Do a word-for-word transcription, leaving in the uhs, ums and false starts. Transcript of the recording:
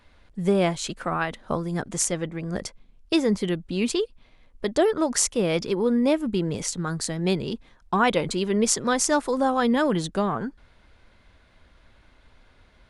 "There," she cried, holding up the severed ringlet. "Isn't it a beauty? But don't look scared, it will never be missed among so many. I don't even miss it myself, although I know it is gone."